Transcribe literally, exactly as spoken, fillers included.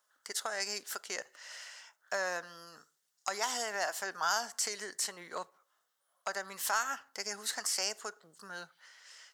Det tror jeg ikke er helt forkert. Øhm, og jeg havde i hvert fald meget tillid til Nyrup. Og da min far, det kan jeg huske, han sagde på et gruppemøde,